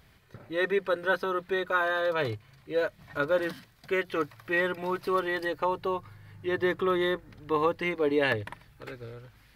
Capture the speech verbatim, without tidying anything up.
ये भी पंद्रह सौ रुपये का आया है भाई। ये अगर इसके चोट पैर मूंछ और ये देखा हो तो ये देख लो, ये बहुत ही बढ़िया है। अरे